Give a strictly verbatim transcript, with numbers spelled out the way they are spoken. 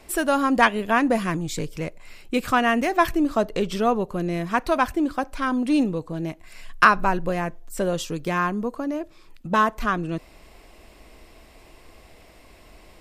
صدا هم دقیقاً به همین شکله. یک خواننده وقتی میخواد اجرا بکنه، حتی وقتی میخواد تمرین بکنه، اول باید صداش رو گرم بکنه، بعد تمرین.